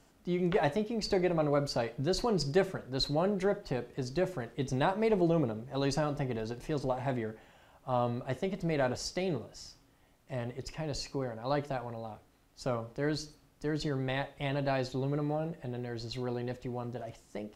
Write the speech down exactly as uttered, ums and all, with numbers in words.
You can get, I think you can still get them on the website. This one's different. This one drip tip is different. It's not made of aluminum. At least I don't think it is. It feels a lot heavier. Um, I think it's made out of stainless, and it's kind of square, and I like that one a lot. So there's there's your matte anodized aluminum one, and then there's this really nifty one that I think